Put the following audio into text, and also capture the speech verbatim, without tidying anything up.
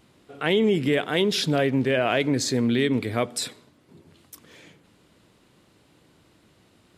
einige einschneidende Ereignisse im Leben gehabt.